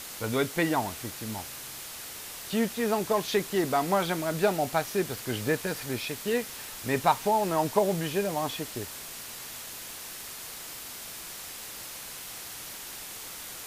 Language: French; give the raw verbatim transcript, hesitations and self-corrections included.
Ça doit être payant, effectivement. Qui utilise encore le chéquier? Ben moi, j'aimerais bien m'en passer parce que je déteste les chéquiers. Mais parfois, on est encore obligé d'avoir un chéquier.